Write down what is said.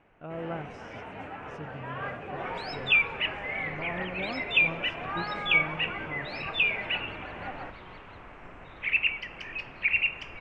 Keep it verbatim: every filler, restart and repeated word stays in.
Alas, said the man Fox said, my wife wants a big stone castle.